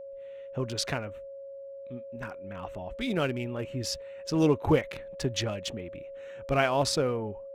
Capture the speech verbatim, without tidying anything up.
he'll just kind of not mouth off, but you know what I mean? Like he's, it's a little quick to judge maybe. But I also